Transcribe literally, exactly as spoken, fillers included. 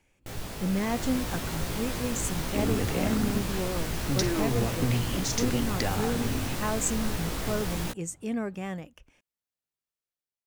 Imagine a completely synthetic man-made world where Do everything, what needs to be including our done. food, housing, and clothing, is inorganic